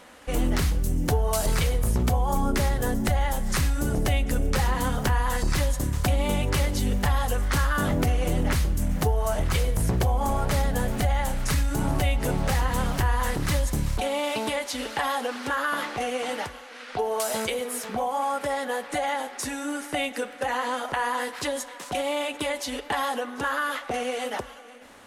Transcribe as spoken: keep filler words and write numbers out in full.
Boy, it's more than I dare to think about. I just can't get you out of my head. Boy, it's more than I dare to think about. I just can't get you out of my head. Boy, it's more than I dare to think about. I just can't get you out of my head.